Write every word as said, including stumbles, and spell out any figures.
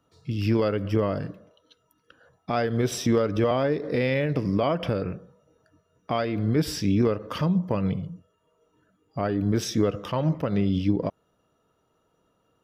your joy. I miss your joy and laughter. I miss your company. I miss your company. You are